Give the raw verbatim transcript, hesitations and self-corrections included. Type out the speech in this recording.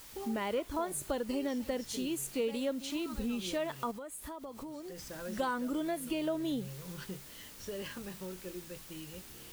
Marathon स्पर्धेनंतरची स्टेडियमची भीषण अवस्था बघून गांगरूनच गेलो मी.